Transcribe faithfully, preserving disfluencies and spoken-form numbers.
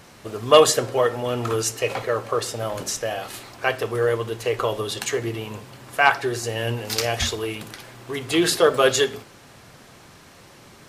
The most important one was taking care of personnel and staff. The fact that we were able to take all those attributing factors in, and we actually reduced our budget